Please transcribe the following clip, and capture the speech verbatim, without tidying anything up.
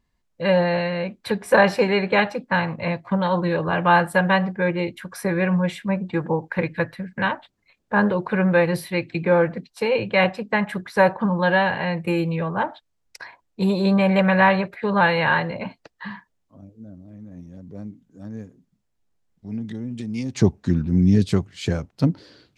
Ee, çok güzel şeyleri gerçekten e, konu alıyorlar. Bazen ben de böyle çok severim, hoşuma gidiyor bu karikatürler. Ben de okurum böyle sürekli gördükçe. Gerçekten çok güzel konulara e, değiniyorlar. İyi iğnelemeler yapıyorlar yani. Aynen aynen ya ben hani bunu görünce niye çok güldüm, niye çok şey yaptım?